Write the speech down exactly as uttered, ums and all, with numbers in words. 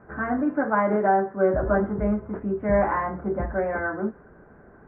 kindly provided us with a bunch of things to feature and to decorate our room.